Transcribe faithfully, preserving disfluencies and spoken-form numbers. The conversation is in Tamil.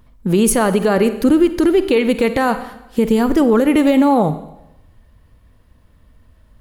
வீசா அதிகாரி துருவி துருவி கேள்வி கேட்டா எதையாவது உளறிடுவேனோ?